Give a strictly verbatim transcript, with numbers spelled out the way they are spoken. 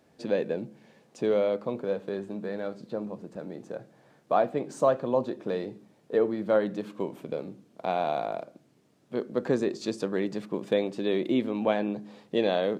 motivate them to uh, conquer their fears than being able to jump off the ten metre. But I think psychologically it will be very difficult for them uh, because it's just a really difficult thing to do, even when, you know,